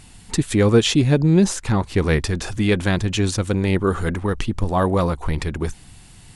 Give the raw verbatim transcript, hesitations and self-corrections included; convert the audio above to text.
to feel that she had miscalculated the advantages of a neighborhood where people are well acquainted with